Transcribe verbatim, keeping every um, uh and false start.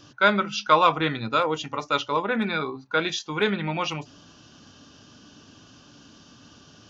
камер шкала времени, да, очень простая шкала времени. Количество времени мы можем